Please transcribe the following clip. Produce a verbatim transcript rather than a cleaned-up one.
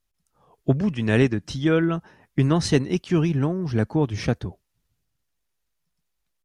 Au bout d'une allée de tilleuls, une ancienne écurie longe la cour du château.